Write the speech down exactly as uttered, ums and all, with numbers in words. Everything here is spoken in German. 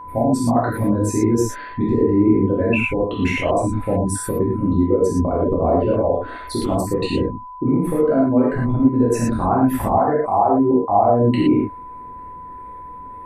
Performance-Marke von Mercedes, mit der die eben Rennsport und Straßenperformance verbinden und jeweils in beide Bereiche auch zu transportieren. Und nun folgt eine neue Kampagne mit der zentralen Frage: Are you A M G?